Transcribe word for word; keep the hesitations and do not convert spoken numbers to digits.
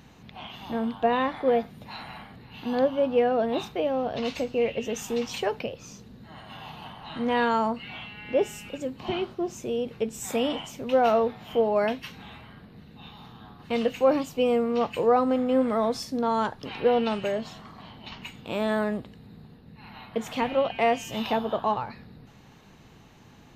And I'm back with another video. In this video, I'm going to check here is a seed showcase. Now, this is a pretty cool seed. It's Saints Row four. And the four has to be in Ro Roman numerals, not real numbers. And it's capital S and capital R.